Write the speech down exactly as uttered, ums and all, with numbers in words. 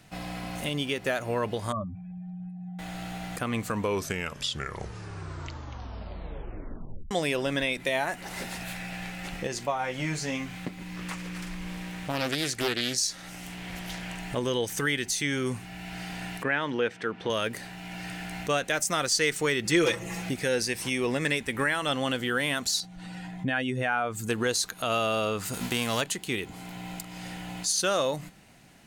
And you get that horrible hum coming from both amps now. Normally eliminate that is by using one of these goodies, a little three to two ground lifter plug, but that's not a safe way to do it, because if you eliminate the ground on one of your amps, now you have the risk of being electrocuted. So